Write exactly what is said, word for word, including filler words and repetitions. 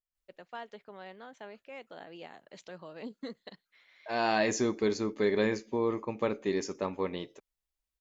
que te falta, es como de, no, ¿sabes qué? Todavía estoy joven. Ay, súper, súper. Gracias por compartir eso tan bonito.